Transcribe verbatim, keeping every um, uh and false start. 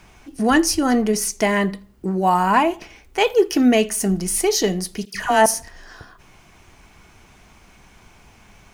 Once you understand why, then you can make some decisions, because